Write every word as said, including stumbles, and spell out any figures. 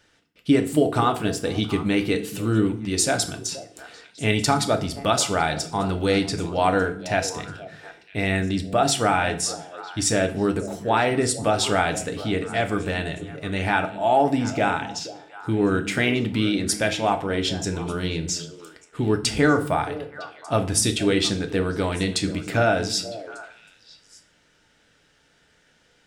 he had full confidence that he could make it through the assessments. And he talks about these bus rides on the way to the water testing. And these bus rides, he said, were the quietest bus rides that he had ever been in. And they had all these guys who were training to be in special operations in the Marines who were terrified of the situation that they were going into because